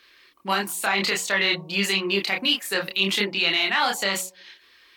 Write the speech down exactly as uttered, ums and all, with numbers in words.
once scientists started using new techniques of ancient D N A analysis,